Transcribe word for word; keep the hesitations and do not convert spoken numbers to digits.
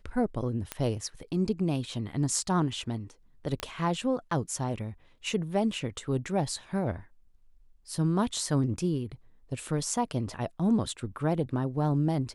purple in the face with indignation and astonishment that a casual outsider should venture to address her. So much so indeed that for a second I almost regretted my well-meant